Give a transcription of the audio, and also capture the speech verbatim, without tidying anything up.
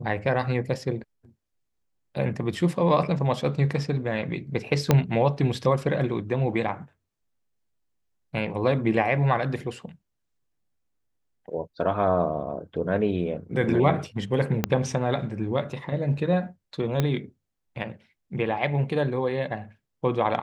وبعد كده راح نيوكاسل. انت بتشوف هو اصلا في ماتشات نيوكاسل يعني بتحسه موطي مستوى الفرقه اللي قدامه وبيلعب. يعني والله بيلعبهم على قد فلوسهم. هو بصراحة تونالي ده من دلوقتي مش بقولك من كام سنه، لا ده دلوقتي حالا كده تونالي يعني بيلعبهم كده اللي هو ايه يعني خدوا على